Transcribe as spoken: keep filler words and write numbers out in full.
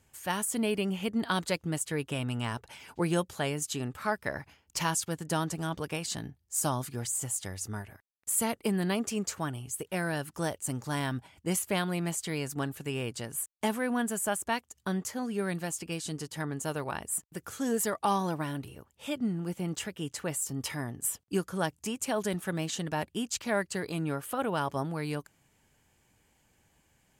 fascinating hidden object mystery gaming app where you'll play as June Parker, tasked with a daunting obligation: solve your sister's murder. Set in the nineteen twenties, the era of glitz and glam, this family mystery is one for the ages. Everyone's a suspect until your investigation determines otherwise. The clues are all around you, hidden within tricky twists and turns. You'll collect detailed information about each character in your photo album where you'll...